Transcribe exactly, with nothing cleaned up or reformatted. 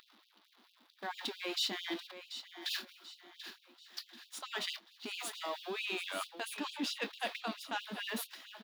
graduation, scholarship fees, oh, we, the scholarship that comes out of this,